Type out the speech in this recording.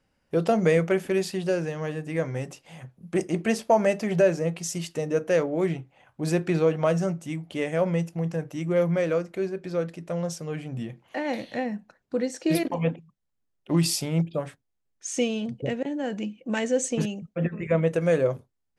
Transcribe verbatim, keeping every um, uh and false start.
Eu também, eu prefiro esses desenhos mais de antigamente. Pri- E principalmente os desenhos que se estendem até hoje, os episódios mais antigos, que é realmente muito antigo, é o melhor do que os episódios que estão lançando hoje em dia. É, é. Por isso que, Principalmente os Simpsons. sim, é verdade. Mas Os assim, Simpsons de antigamente é melhor.